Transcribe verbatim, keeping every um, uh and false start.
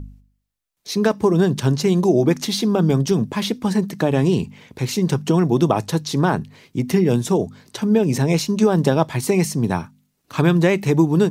싱가포르는 전체 인구 오백칠십만 명 중 팔십 퍼센트가량이 백신 접종을 모두 마쳤지만 이틀 연속 천 명 이상의 신규 환자가 발생했습니다. 감염자의 대부분은